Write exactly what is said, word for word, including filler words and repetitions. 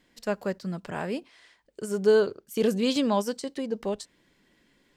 в това, което направи, за да си раздвижи мозъчето и да почне